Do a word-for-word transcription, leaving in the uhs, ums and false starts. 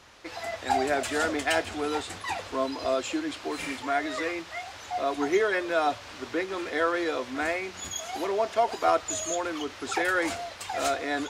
And we have Jeremy Hatch with us from uh, Shooting Sportsman's Magazine. Uh, we're here in uh, the Bingham area of Maine. What I want to talk about this morning with Passeri uh, and